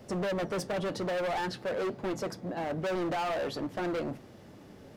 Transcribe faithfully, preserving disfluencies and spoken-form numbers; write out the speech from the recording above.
To bill that this budget today will ask for eight point six billion dollars in funding